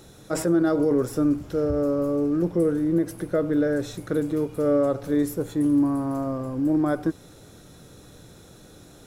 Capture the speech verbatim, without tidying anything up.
Asemenea goluri sunt uh, lucruri inexplicabile și cred eu că ar trebui să fim uh, mult mai atenți.